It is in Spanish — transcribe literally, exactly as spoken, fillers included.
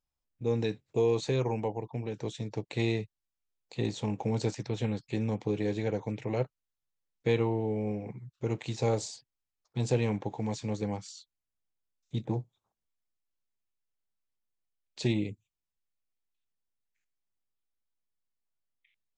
donde todo se derrumba por completo, siento que, que son como esas situaciones que no podría llegar a controlar, pero, pero quizás pensaría un poco más en los demás. ¿Y tú? Sí,